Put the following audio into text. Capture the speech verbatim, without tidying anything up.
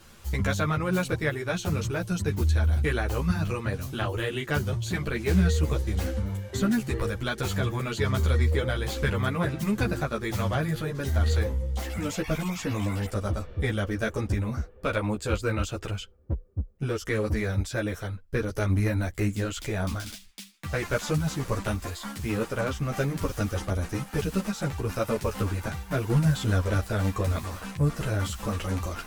En Casa Manuel la especialidad son los platos de cuchara. El aroma a romero, laurel y caldo siempre llena su cocina. Son el tipo de platos que algunos llaman tradicionales, pero Manuel nunca ha dejado de innovar y reinventarse. Nos separamos en un momento dado, y la vida continúa para muchos de nosotros. Los que odian se alejan, pero también aquellos que aman. Hay personas importantes y otras no tan importantes para ti, pero todas han cruzado por tu vida. Algunas la abrazan con amor, otras con rencor.